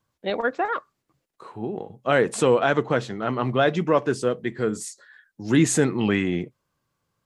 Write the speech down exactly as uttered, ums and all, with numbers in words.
it works out. Cool. All right. So I have a question. I'm I'm glad you brought this up because recently